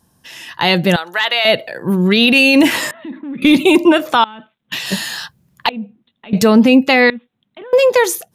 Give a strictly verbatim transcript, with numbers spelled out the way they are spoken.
I have been on Reddit reading, reading the thoughts. I I don't think there's I don't think there's